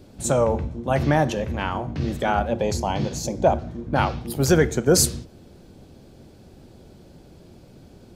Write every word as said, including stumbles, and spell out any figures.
So, like magic now, we've got a baseline that's synced up. Now, specific to this